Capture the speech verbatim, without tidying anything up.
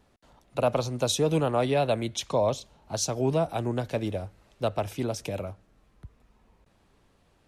Representació d'una noia de mig cos asseguda en una cadira, de perfil esquerre.